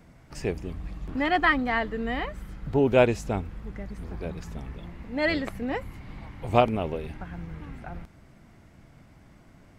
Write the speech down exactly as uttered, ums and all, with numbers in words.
Sevdim. Nereden geldiniz? Bulgaristan. Bulgaristan. Bulgaristan'da. Nerelisiniz? Varnalıyım.